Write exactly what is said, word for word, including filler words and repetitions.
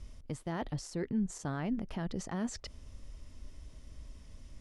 "Is that a certain sign?" the Countess asked.